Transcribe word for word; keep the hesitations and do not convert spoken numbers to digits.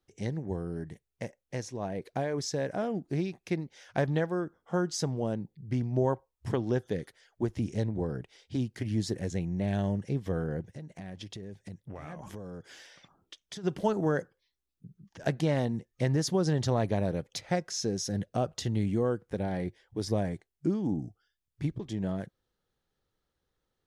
N-word as like, I always said, oh, he can, I've never heard someone be more prolific with the N-word. He could use it as a noun, a verb, an adjective, an wow. adverb, to the point where, again, and this wasn't until I got out of Texas and up to New York that I was like, ooh, people do not